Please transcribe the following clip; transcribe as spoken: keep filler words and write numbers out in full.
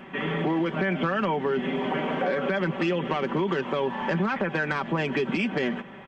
We're with ten turnovers, seven steals by the Cougars, so it's not that they're not playing good defense.